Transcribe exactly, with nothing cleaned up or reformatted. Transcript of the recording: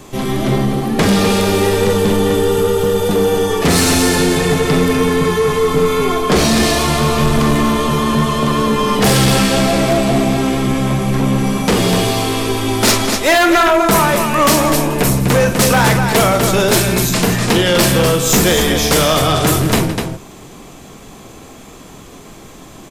Station.